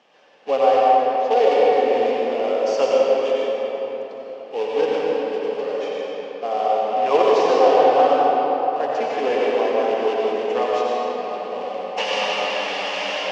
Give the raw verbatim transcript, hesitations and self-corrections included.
When I play uh, subdivision or rhythm with a brush, uh, notice that I'm not articulating like I would with the drum set.